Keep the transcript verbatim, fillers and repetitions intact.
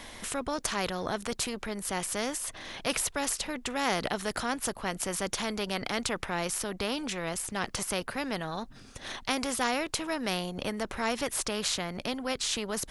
The title of the two princesses expressed her dread of the consequences attending an enterprise so dangerous, not to say criminal, and desired to remain in the private station in which she was